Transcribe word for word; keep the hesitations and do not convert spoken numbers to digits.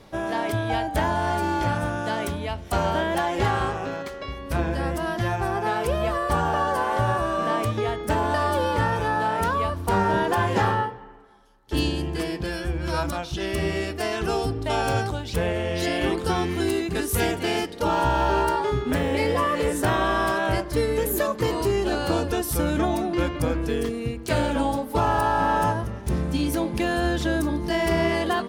Marcher vers l'autre, j'ai longtemps cru que c'était toi. Mais la descente est une côte selon le côté que l'on voit. Disons que je montais la